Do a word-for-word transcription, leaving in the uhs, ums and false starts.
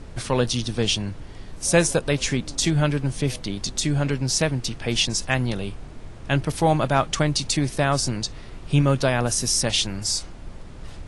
Nephrology Division says that they treat two hundred fifty to two hundred seventy patients annually and perform about twenty-two thousand hemodialysis sessions.